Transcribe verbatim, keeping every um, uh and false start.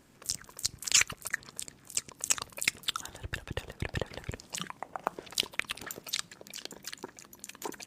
A little bit of it, a little bit of it, a little bit of it.